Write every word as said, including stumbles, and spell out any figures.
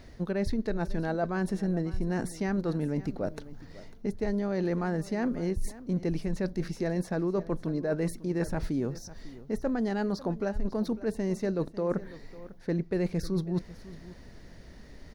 Congreso Internacional Avances en Medicina SIAM dos mil veinticuatro. Este año el lema del SIAM es Inteligencia Artificial en Salud, Oportunidades y Desafíos. Esta mañana nos complacen con su presencia el doctor Felipe de Jesús Bustos.